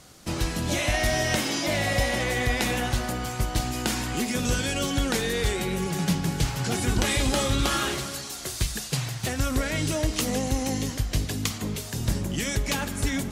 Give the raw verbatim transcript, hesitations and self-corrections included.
Yeah, yeah. You can blame it on the rain, 'cause the rain won't mind, and the rain don't care. You got to